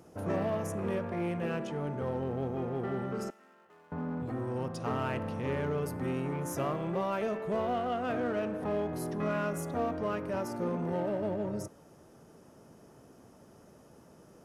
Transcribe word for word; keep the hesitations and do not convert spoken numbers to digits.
Frost nipping at your nose, Yuletide carols being sung by a choir, and folks dressed up like Eskimos.